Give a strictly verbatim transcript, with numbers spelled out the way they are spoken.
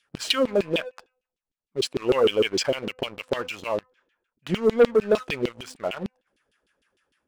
Monsieur Manette, Mister Lorry laid his hand upon Defarge's arm, do you remember nothing of this man?